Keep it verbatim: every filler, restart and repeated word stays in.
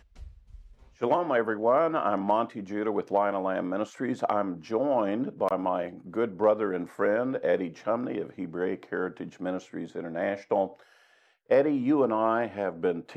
Shalom, everyone. I'm Monty Judah with Lion of Lamb Ministries. I'm joined by my good brother and friend, Eddie Chumney of Hebraic Heritage Ministries International. Eddie, you and I have been